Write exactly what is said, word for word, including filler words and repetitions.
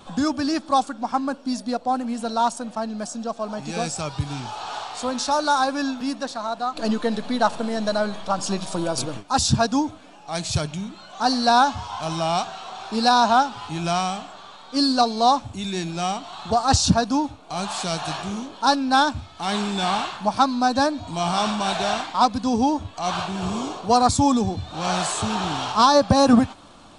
Do you believe Prophet Muhammad, peace be upon him, he is the last and final messenger of Almighty God? Yes, I believe. So inshallah, I will read the Shahada and you can repeat after me and then I will translate it for you as okay. well. Ashhadu. Ashhadu. Allah. Allah. Ilaha. Ilaha. Illallah. Illallah. Wa ashhadu. Ashhadu. Anna. Anna. Muhammadan. Muhammadan. Abduhu. Abduhu. Wa rasuluhu. Wa rasuluhu. I bear witness.